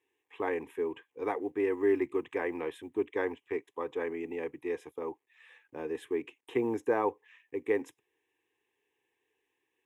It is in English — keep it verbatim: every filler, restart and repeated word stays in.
playing field. Uh, that will be a really good game, though. Some good games picked by Jamie in the O B D S F L uh, this week. Kingsdale against